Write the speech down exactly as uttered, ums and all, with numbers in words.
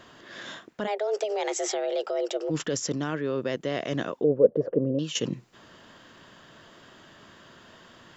But I don't think we're necessarily going to move to a scenario where there an overt discrimination.